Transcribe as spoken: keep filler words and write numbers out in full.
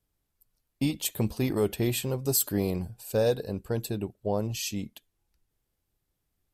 Each complete rotation of the screen fed and printed one sheet.